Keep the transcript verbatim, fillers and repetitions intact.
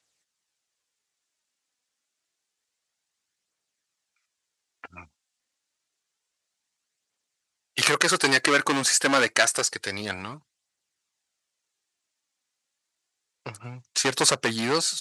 Ujú. Y creo que eso tenía que ver con un sistema de castas que tenían, ¿no? Ujú. Ciertos apellidos